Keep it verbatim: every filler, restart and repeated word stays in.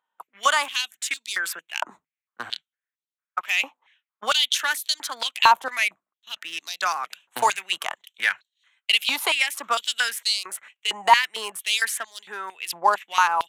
Would I have two beers with them? Mm-hmm. Okay? Would I trust them to look after my puppy, my dog, for mm-hmm. the weekend? Yeah. And if you say yes to both of those things, then that means they are someone who is worthwhile